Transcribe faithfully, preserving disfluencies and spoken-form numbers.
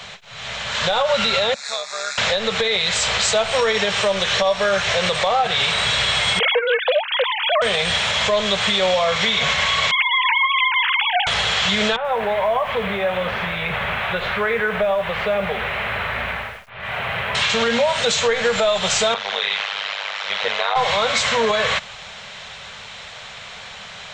Now with the end cover and the base separated from the cover and the body, from the P O R V. You now will also be able to see the Schrader valve assembly. To remove the Schrader valve assembly, you can now unscrew it